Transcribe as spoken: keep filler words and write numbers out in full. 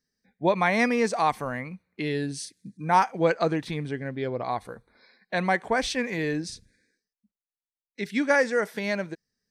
What Miami is offering is not what other teams are going to be able to offer. And my question is, if you guys are a fan of the